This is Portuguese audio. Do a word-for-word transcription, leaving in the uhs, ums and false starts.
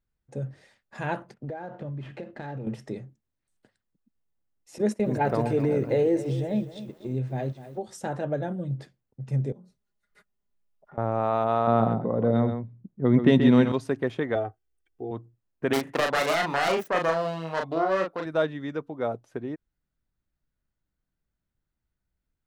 Rato, gato é um bicho que é caro de ter. Se você tem um gato que Então, ele é exigente, ele vai te forçar a trabalhar muito, entendeu? ah, agora eu entendi onde você quer chegar. Tipo, teria que trabalhar mais para dar uma boa qualidade de vida pro gato. Seria